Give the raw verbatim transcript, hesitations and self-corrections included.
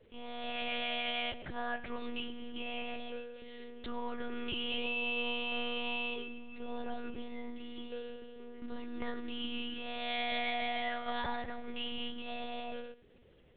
가족니에 도름니에 그런빌니에 문남니에 와롱니에